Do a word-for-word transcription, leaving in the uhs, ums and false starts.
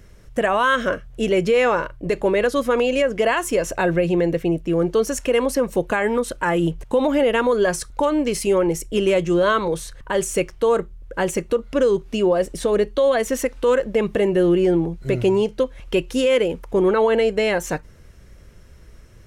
trabaja y le lleva de comer a sus familias gracias al régimen definitivo. Entonces queremos enfocarnos ahí. ¿Cómo generamos las condiciones y le ayudamos al sector al sector productivo, sobre todo a ese sector de emprendedurismo pequeñito, uh-huh, que quiere con una buena idea sacar